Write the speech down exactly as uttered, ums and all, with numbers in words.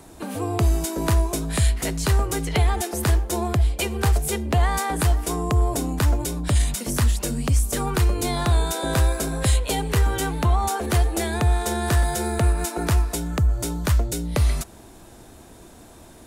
Хочу быть рядом с тобой и вновь тебя зову. Ты все, что есть у меня. Я пью любовь до дна.